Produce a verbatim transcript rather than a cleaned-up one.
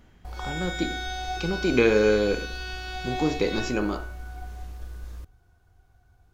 Alah, take, cannot take the bungkus that nasi lemak.